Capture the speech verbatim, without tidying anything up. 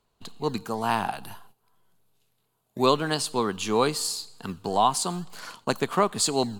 will be glad. Wilderness will rejoice and blossom like the crocus. It will